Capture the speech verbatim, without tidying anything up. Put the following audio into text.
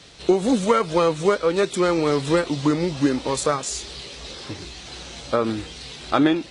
Ovuvu vuvu onye tu enwe vu ugbemu gbem osas. Um I mean